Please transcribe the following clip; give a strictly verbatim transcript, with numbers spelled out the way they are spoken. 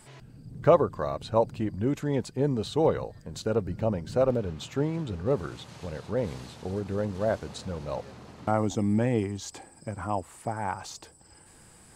Cover crops help keep nutrients in the soil instead of becoming sediment in streams and rivers when it rains or during rapid snowmelt. I was amazed at how fast